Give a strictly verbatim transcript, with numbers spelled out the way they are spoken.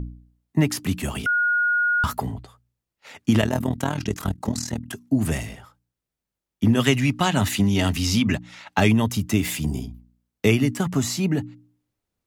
n'explique rien. Par contre, il a l'avantage d'être un concept ouvert. Il ne réduit pas l'infini invisible à une entité finie, et il est impossible